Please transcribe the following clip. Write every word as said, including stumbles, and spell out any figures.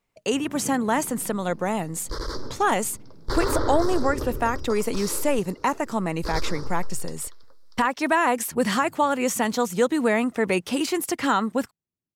eighty percent less than similar brands. Plus, Quince only works with factories that use safe and ethical manufacturing practices. Pack your bags with high-quality essentials you'll be wearing for vacations to come with